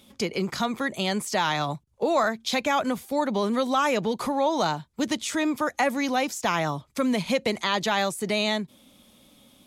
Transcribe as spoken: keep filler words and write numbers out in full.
in comfort and style. Or check out an affordable and reliable Corolla with a trim for every lifestyle, from the hip and agile sedan